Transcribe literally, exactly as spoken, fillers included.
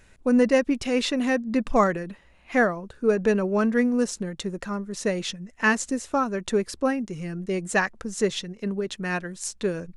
When the deputation had departed, Harold, who had been a wondering listener to the conversation, asked his father to explain to him the exact position in which matters stood.